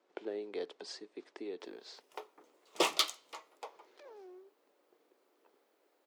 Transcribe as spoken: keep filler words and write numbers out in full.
playing at Pacific Theatres.